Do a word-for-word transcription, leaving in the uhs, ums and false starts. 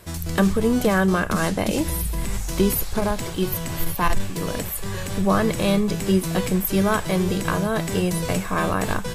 I'm putting down my eye base. This product is fabulous. One end is a concealer and the other is a highlighter.